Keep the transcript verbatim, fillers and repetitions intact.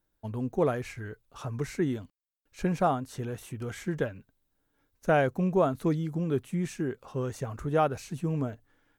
广东过来时很不适应，身上起了许多湿疹。在公观做义工的居士和想出家的师兄们